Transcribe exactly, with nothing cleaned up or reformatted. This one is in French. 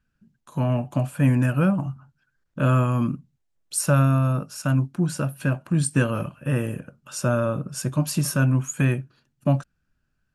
qu'on qu'on fait une erreur, euh, ça, ça nous pousse à faire plus d'erreurs. Et ça, c'est comme si ça nous fait